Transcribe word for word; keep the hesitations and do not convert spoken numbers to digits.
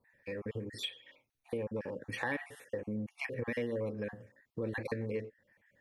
مش مش عارف من هواية ولا ولا كان إيه.